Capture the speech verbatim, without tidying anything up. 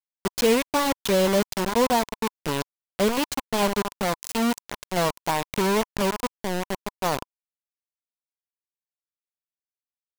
J-J general level any surrounding proxies of bacteria